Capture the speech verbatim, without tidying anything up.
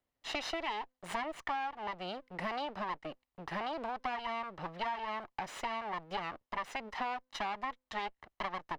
शिशिरे ज़ंस्कार् नदी घनीभवति। घनीभूतायां भव्यायाम् अस्यां नद्यां प्रसिद्धा चादर् ट्रेक् प्रवर्तते।